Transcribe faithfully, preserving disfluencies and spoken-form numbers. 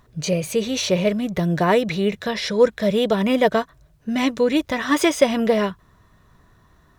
जैसे ही शहर में दंगाई भीड़ का शोर करीब आने लगा, मैं बुरी तरह से सहम गया।